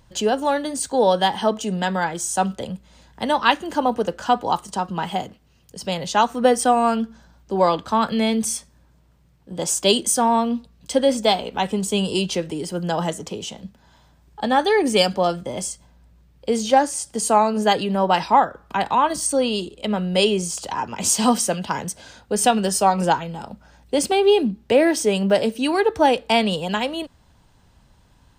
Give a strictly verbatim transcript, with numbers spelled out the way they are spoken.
that you have learned in school that helped you memorize something. I know I can come up with a couple off the top of my head. The Spanish alphabet song, the world continent, the state song. To this day, I can sing each of these with no hesitation. Another example of this is just the songs that you know by heart. I honestly am amazed at myself sometimes with some of the songs that I know. This may be embarrassing, but if you were to play any, and I mean